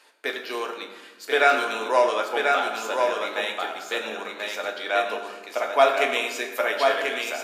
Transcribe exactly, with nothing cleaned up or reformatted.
per giorni, sperando in un ruolo da sperando in un ruolo da remake di Ben Hur che sarà girato fra qualche mese, fra qualche mese